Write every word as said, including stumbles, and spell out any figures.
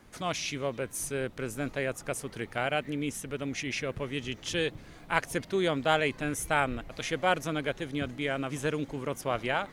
wobec prezydenta Jacka Sutryka. Radni miejscy będą musieli się opowiedzieć, czy akceptują dalej ten stan. A to się bardzo negatywnie odbija na wizerunku Wrocławia.